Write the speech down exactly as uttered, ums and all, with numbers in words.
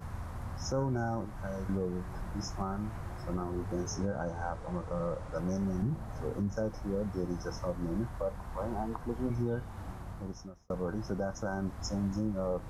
So now if I go with this one, so now you can see here I have uh, the main menu. So inside here there is a sub menu, but when I'm clicking here there is no subheading, so that's why I'm changing or